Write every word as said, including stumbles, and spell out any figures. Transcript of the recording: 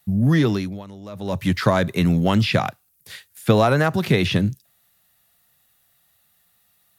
really want to level up your tribe in one shot, fill out an application.